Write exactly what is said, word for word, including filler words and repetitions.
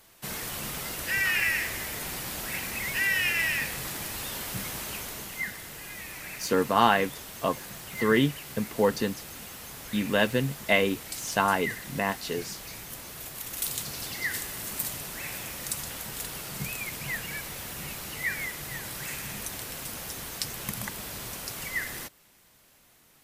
Survived of three important eleven A side matches.